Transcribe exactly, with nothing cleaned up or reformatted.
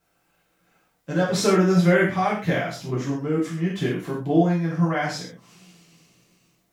An episode of this very podcast was removed from YouTube for bullying and harassing.